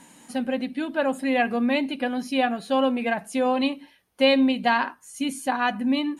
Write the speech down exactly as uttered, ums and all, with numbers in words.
sempre di più per offrire argomenti che non siano solo migrazioni, temi da sysadmin